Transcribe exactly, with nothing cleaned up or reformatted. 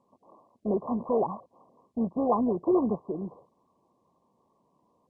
没看出来，你居然有这样的实力。